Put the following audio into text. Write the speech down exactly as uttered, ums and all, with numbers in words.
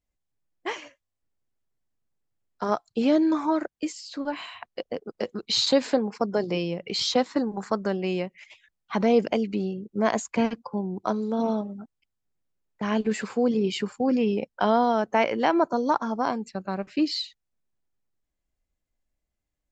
اه يا نهار اسوح. الشيف المفضل ليا، الشيف المفضل ليا. حبايب قلبي ما أزكاكم الله. تعالوا شوفولي شوفولي اه تع... لا ما طلقها بقى، انت ما تعرفيش.